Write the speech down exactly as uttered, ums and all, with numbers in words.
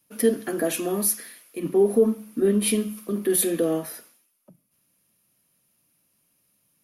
Engagements in Bochum, München und Düsseldorf.